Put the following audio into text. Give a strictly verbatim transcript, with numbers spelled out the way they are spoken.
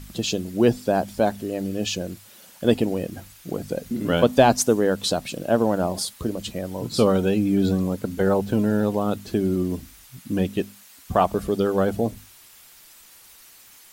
competition with that factory ammunition, and they can win with it. Right. But that's the rare exception. Everyone else pretty much hand loads. So are they using like a barrel tuner a lot to make it proper for their rifle?